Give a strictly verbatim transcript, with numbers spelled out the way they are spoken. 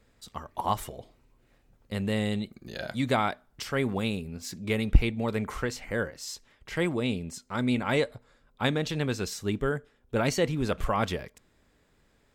are awful. And then yeah. you got Trey Waynes getting paid more than Chris Harris. Trey Waynes, I mean, I I mentioned him as a sleeper, but I said he was a project.